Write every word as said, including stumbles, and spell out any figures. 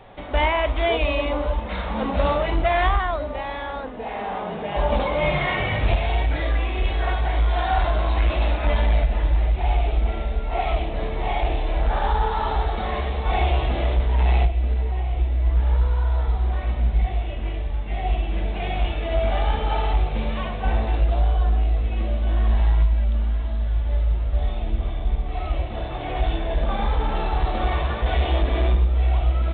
Bad dreams. I'm going down, down, down, down.